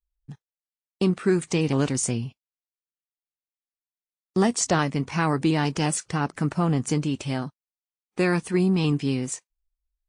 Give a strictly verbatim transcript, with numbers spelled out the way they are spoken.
Improve data literacy. Let's dive in Power B I Desktop components in detail. There are three main views.